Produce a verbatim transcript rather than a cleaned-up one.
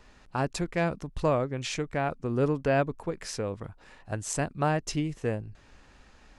I took out the plug and shook out the little dab of quicksilver and set my teeth in.